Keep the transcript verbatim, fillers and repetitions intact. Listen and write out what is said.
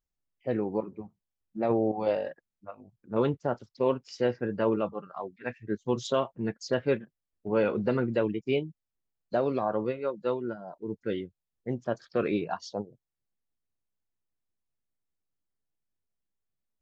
حلو برضو. لو لو لو انت هتختار تسافر دولة بره، او جالك الفرصة انك تسافر وقدامك دولتين، دولة عربية ودولة أوروبية، انت هتختار ايه احسن لك؟